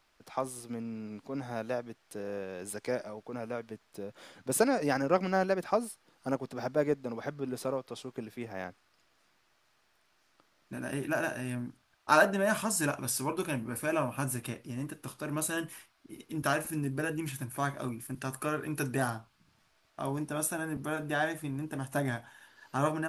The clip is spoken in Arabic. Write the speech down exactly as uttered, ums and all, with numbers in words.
بتحظ من كونها لعبة آه، ذكاء او كونها لعبة آه، بس انا يعني رغم انها لعبة حظ، انا كنت بحبها جدا وبحب الاثارة والتشويق اللي فيها يعني. لا لا هي- لا لا هي على قد ما هي حظ، لا بس برضه كان بيبقى فيها لمحات ذكاء. يعني انت بتختار مثلا، انت عارف ان البلد دي مش هتنفعك قوي، فانت هتقرر امتى تبيعها. او انت مثلا البلد دي عارف ان انت محتاجها على الرغم انها